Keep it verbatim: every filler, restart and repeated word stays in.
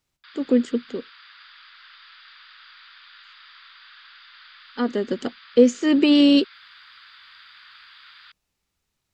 どこにちょっと。あったあったあった。エスビー、